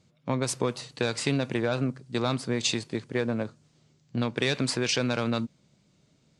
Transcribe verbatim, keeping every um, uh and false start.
О Господь, Ты так сильно привязан к делам Своих чистых преданных, но при этом совершенно равнодушен